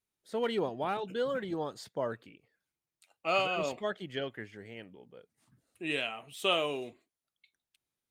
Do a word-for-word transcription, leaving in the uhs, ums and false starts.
So what do you want, Wild Bill, or do you want Sparky? Uh, Sparky Joker's your handle, but yeah. So